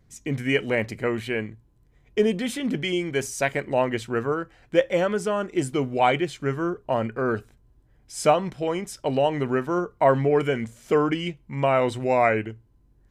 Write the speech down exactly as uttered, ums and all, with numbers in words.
into the Atlantic Ocean. In addition to being the second longest river, the Amazon is the widest river on Earth. Some points along the river are more than thirty miles wide.